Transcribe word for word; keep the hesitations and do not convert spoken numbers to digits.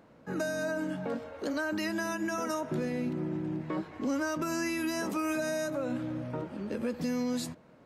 When I did not know no pain, when I believed in forever and everything was